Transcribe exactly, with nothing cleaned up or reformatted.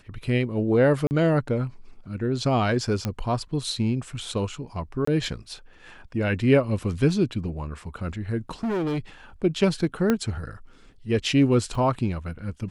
He became aware of America under his eyes as a possible scene for social operations. The idea of a visit to the wonderful country had clearly but just occurred to her, yet she was talking of it at the